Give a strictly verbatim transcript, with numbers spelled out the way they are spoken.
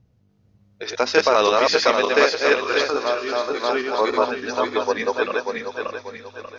Está separado físicamente del resto de los